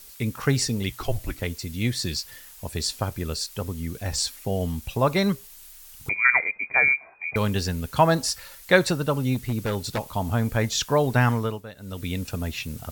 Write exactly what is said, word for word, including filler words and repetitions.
increasingly complicated uses of his fabulous W S Form plugin. Joined us in the comments. Go to the W P builds dot com homepage, scroll down a little bit, and there'll be information